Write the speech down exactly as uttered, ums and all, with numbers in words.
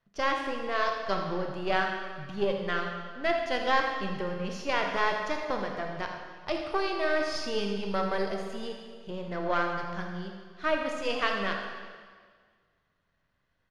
ꯆꯥꯁꯤꯡꯅ Cambodia, Vietnam ꯅꯠꯇ꯭ꯔꯒ ꯏꯟꯗꯣꯅꯦꯁꯤꯌꯥꯗ ꯆꯠꯄ ꯃꯇꯝꯗ ꯑꯩꯈꯣꯏꯅ ꯁꯦꯟꯒꯤ ꯃꯃꯜ ꯑꯁꯤ ꯍꯦꯟꯅ ꯋꯥꯡꯅ ꯐꯪꯏ ꯍꯥꯏꯕꯁꯤ ꯑꯩꯍꯥꯛꯅ